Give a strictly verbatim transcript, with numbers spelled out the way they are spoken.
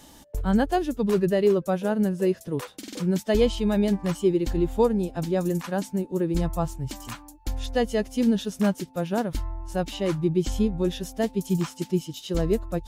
Она также поблагодарила пожарных за их труд. В настоящий момент на севере Калифорнии объявлен красный уровень опасности. В штате активно шестнадцать пожаров, сообщает би би си, больше ста пятидесяти тысяч человек покинули